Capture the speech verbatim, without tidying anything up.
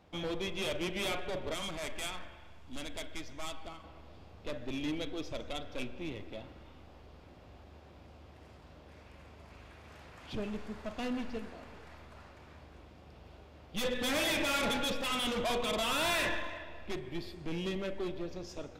मोदी जी अभी भी आपको भ्रम है क्या? मैंने कहा किस बात का? क्या दिल्ली में कोई सरकार चलती है क्या? चलिए कुछ पता ही नहीं चलता। ये पहली बार हिंदुस्तान अनुभव कर रहा है कि दिल्ली में कोई जैसे सरकार